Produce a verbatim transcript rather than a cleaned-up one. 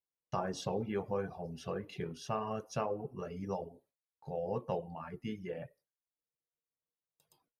大嫂要去洪水橋沙洲里路嗰度買啲嘢